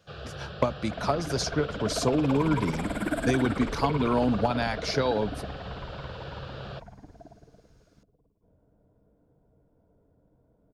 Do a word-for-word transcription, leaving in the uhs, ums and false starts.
But because the scripts were so wordy, they would become their own one-act show of